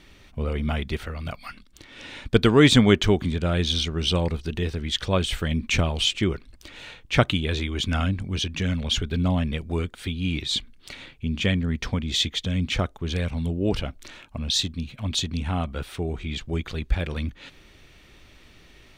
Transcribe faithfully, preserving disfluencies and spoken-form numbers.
although he may differ on that one. But the reason we're talking today is as a result of the death of his close friend Charles Stewart. Chucky, as he was known, was a journalist with the Nine Network for years. In January twenty sixteen, Chuck was out on the water on, a Sydney, on Sydney Harbour for his weekly paddling.